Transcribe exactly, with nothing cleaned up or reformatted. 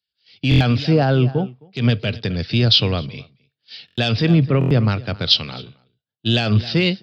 Y lancé algo que me pertenecía solo a mí. Lancé mi propia marca personal. Lancé